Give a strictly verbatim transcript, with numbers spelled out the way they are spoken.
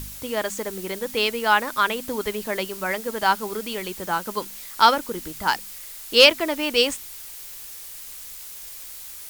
மத்திய அரசிடம் இருந்து தேவையான அனைத்து உதவிகளையும் வழங்குவதாக உறுதியளித்ததாகவும் அவர் குறிப்பிட்டார். ஏற்கனவே தேசிய